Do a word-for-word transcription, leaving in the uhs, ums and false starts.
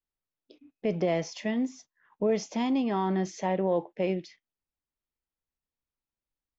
Pedestrians were standing on a sidewalk paved.